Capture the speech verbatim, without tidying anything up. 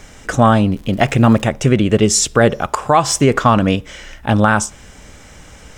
decline in economic activity that is spread across the economy and lasts